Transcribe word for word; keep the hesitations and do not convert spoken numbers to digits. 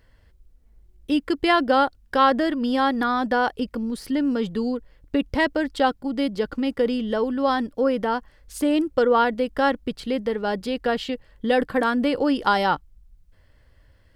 इक भ्यागा, कादर मियां नांऽ दा इक मुस्लिम मजदूर पिट्ठै पर चाकू दे जखमें करी लहूलुहान होए दा सेन परोआर दे घर पिछले दरवाजे कश लड़खड़ांदे होई आया।